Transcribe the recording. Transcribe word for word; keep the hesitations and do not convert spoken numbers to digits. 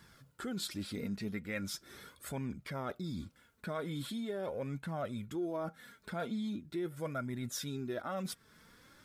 Künstliche Intelligenz von K I. K I hier und K I dort, K I der Wundermedizin der Arzt.